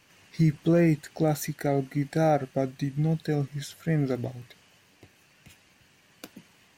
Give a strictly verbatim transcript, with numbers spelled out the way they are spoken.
He played classical guitar but did not tell his friends about it.